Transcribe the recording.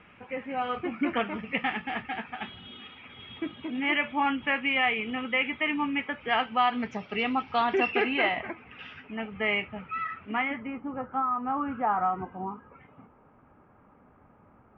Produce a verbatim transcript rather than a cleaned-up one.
कैसी कर मेरे फोन पे भी आई नक देखी तेरी मम्मी तो अखबार में छप रही है मैं कहाँ छप रही है नक देख मैं ये दीसू का काम है वही जा रहा हूँ मैं कहाँ